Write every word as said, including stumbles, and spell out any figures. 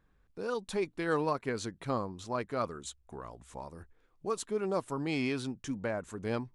"They'll take their luck as it comes, like others," growled Father. "What's good enough for me isn't too bad for them."